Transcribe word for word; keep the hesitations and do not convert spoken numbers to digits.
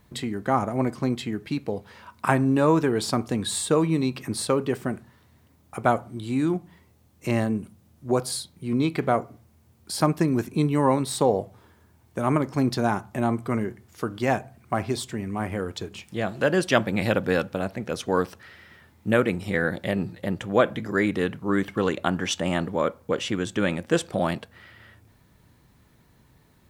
to your God. I want to cling to your people. I know there is something so unique and so different about you, and what's unique about something within your own soul, that I'm going to cling to that, and I'm going to forget my history and my heritage. Yeah, that is jumping ahead a bit, but I think that's worth noting here. And, and to what degree did Ruth really understand what, what she was doing at this point?